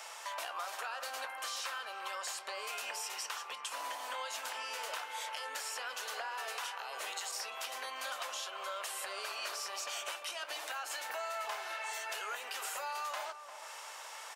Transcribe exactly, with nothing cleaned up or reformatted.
Am I bright enough to shine in your spaces? Between the noise you hear and the sound you like, are we just sinking in the ocean of faces? It can't be possible, the rain can fall.